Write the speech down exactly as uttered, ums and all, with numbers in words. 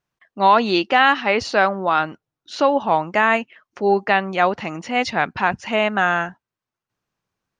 我依家喺上環蘇杭街，附近有停車場泊車嗎